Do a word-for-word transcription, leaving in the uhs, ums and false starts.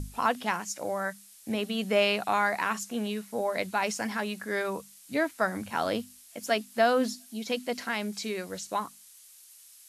podcast, or maybe they are asking you for advice on how you grew your firm, Kelly. It's like those, you take the time to respond.